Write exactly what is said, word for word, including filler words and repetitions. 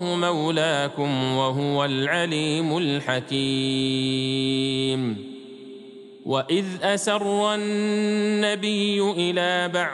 مولاكم وهو العليم الحكيم. وإذ أسر النبي إلى بعض